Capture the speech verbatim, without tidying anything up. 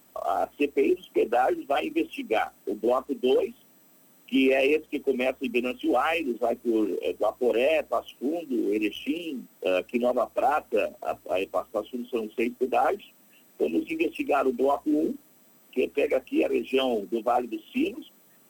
a C P I dos pedágios vai investigar o bloco dois, que é esse que começa em Venâncio Aires, vai por é, Guaporé, Passo Fundo, Erechim, aqui Nova Prata, a, a Passo Fundo são seis pedágios. Vamos investigar o bloco um, que pega aqui a região do Vale dos Sinos,